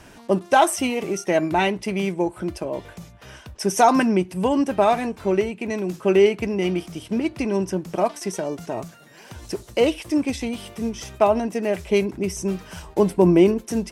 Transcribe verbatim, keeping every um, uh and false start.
Und das hier ist der MindTV Wochentalk. Zusammen mit wunderbaren Kolleginnen und Kollegen nehme ich dich mit in unseren Praxisalltag. Zu echten Geschichten, spannenden Erkenntnissen und Momenten,